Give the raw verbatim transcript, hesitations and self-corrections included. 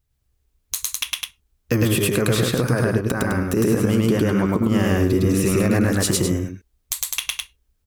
ebicweka bishatu ahari bitano teza mega na makumi abiri zingana na kyenda.